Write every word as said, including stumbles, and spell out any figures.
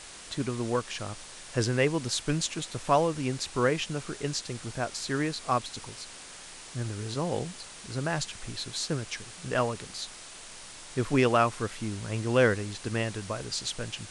of the workshop has enabled the spinstress to follow the inspiration of her instinct without serious obstacles, and the result is a masterpiece of symmetry and elegance, if we allow for a few angularities demanded by the suspension.